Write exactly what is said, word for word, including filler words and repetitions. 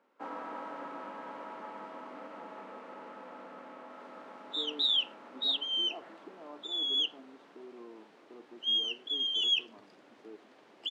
Digamos que ha funcionado a través de los años, pero, pero pues sí, a veces se busca reformar un poquito eso.